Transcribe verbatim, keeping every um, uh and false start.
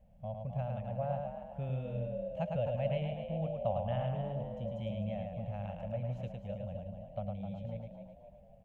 อ๋อคุณทาหมายความว่าคือถ้าเกิดไม่ได้พูดต่อหน้าลูกจริงๆเนี่ยคุณทาอาจจะไม่รู้สึกเยอะเหมือนตอนนี้ใช่ไหม